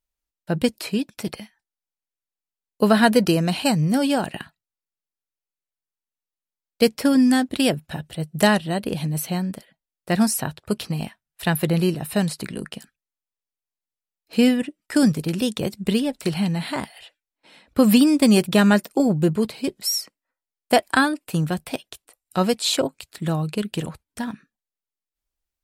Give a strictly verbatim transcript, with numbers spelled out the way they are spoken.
Vad betydde det? Och vad hade det med henne att göra? Det tunna brevpappret darrade i hennes händer, där hon satt på knä framför den lilla fönstergluggen. Hur kunde det ligga ett brev till henne här, på vinden i ett gammalt obebott hus, där allting var täckt av ett tjockt lager grått damm?